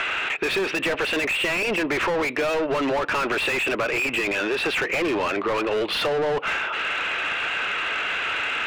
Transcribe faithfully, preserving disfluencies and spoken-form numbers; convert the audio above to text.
This is the Jefferson Exchange, and before we go, one more conversation about aging, and this is for anyone growing old solo